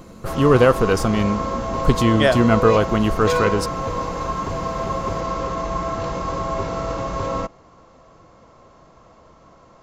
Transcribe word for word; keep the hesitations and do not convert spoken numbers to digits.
You were there for this. I mean, could you yeah. do you remember like when you first read his?